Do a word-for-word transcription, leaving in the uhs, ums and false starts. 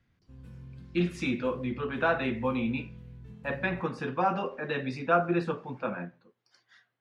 Il sito, di proprietà dei Bonini, è ben conservato ed è visitabile su appuntamento.